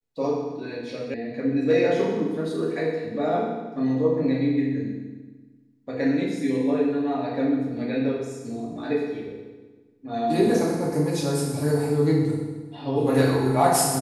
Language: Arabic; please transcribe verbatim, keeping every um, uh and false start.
تقعد تشغل. يعني كان بالنسبة لي بقى شغل وفي نفس الوقت حاجة بتحبها، فالموضوع كان جميل جدا. فكان نفسي والله إن أنا أكمل في المجال ده، بس ما ما عرفتش بقى. ليه ما اللي خلاك ما تكملش؟ عايز، دي حاجة حلوة جدا. هو وبلا- وبالعكس